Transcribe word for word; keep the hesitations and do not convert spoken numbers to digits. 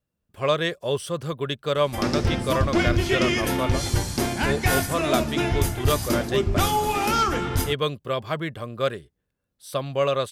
ଫଳରେ ଔଷଧଗୁଡ଼ିକର ମାନକୀକରଣ କାର୍ଯ୍ୟର ନକଲ ଓ ଓଭରଲାପିଂକୁ ଦୂର କରାଯାଇପାରିବ ଏବଂ ପ୍ରଭାବୀ ଢଙ୍ଗରେ ସମ୍ବଳର